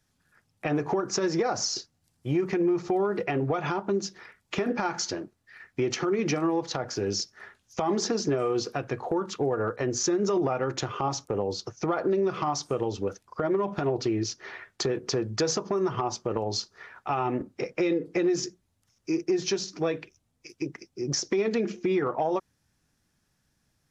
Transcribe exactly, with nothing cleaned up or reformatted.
And the court says, yes, you can move forward. And what happens? Ken Paxton, the Attorney General of Texas, thumbs his nose at the court's order and sends a letter to hospitals threatening the hospitals with criminal penalties to, to discipline the hospitals, um, and, and is, is just like expanding fear all